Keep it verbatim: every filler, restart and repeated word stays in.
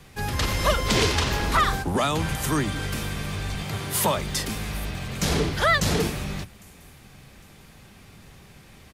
Round three. Fight.